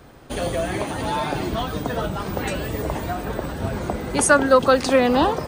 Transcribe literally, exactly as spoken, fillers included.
ये सब local train है।